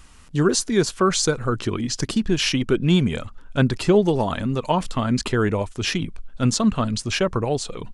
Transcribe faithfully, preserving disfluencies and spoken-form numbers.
Eurystheus first set Hercules to keep his sheep at Nemea, and to kill the lion that ofttimes carried off the sheep, and sometimes the shepherd also.